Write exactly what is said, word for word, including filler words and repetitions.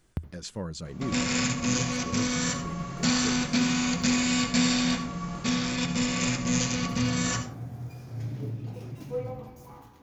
As far as I knew,